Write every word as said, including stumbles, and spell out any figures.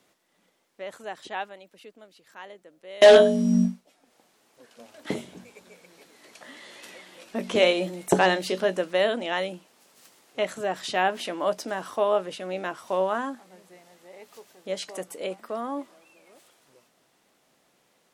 ואיך זה עכשיו? אני פשוט ממשיכה לדבר. אוקיי, אני צריכה להמשיך לדבר, נראה לי. איך זה עכשיו? שומעות מאחורה ושומעים מאחורה. יש קצת אקו.